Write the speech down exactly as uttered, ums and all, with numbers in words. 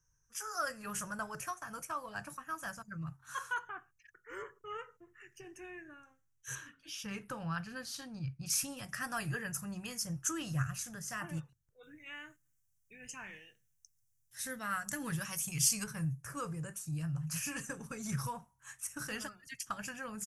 这有什么呢？我跳伞都跳过了，这滑翔伞算什么？真对了。这谁懂啊？真的是你，你亲眼看到一个人从你面前坠崖式的下跌，哎呦，我的天，有点吓人。是吧？但我觉得还挺是一个很特别的体验吧，就是我以后就很少嗯，去尝试这种